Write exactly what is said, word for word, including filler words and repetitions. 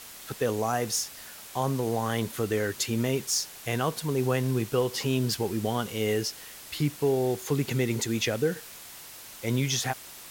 put their lives on the line for their teammates. And ultimately, when we build teams, what we want is people fully committing to each other. And you just have